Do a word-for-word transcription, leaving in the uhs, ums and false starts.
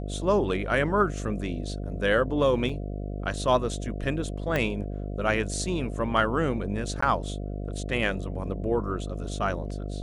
Slowly I emerged from these, and there below me I saw the stupendous plain that I had seen from my room in this house that stands upon the borders of the silences.